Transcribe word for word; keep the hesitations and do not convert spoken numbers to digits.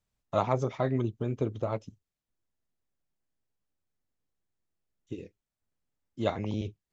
على حسب حجم البرينتر بتاعتي. يعني